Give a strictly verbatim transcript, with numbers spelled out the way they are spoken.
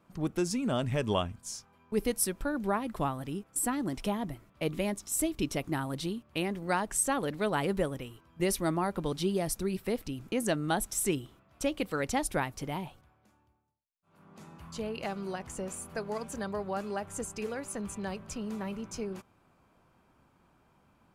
with the xenon headlights. With its superb ride quality, silent cabin, advanced safety technology, and rock-solid reliability, this remarkable G S three fifty is a must-see. Take it for a test drive today. J M Lexus, the world's number one Lexus dealer since nineteen ninety-two.